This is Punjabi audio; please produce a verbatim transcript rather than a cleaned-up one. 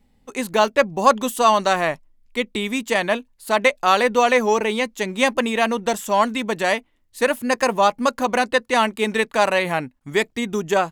ਮੈਨੂੰ ਇਸ ਗੱਲ 'ਤੇ ਬਹੁਤ ਗੁੱਸਾ ਆਉਂਦਾ ਹੈ ਕਿ ਟੀਵੀ ਚੈਨਲ ਸਾਡੇ ਆਲੇ ਦੁਆਲੇ ਹੋ ਰਹੀਆਂ ਚੰਗੀਆਂ ਪਨੀਰਾਂ ਨੂੰ ਦਰਸਾਉਣ ਦੀ ਬਜਾਏ ਸਿਰਫ਼ ਨਕਰਵਾਤਮਕ ਖ਼ਬਰਾਂ 'ਤੇ ਧਿਆਨ ਕੇਂਦਰਿਤ ਕਰ ਰਹੇ ਹਨ ਵਿਅਕਤੀ ਦੂਜਾ